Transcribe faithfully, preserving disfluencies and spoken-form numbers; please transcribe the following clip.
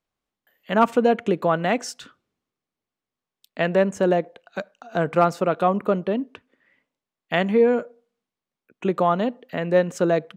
And after that, click on next and then select uh, uh, transfer account content, and here click on it and then select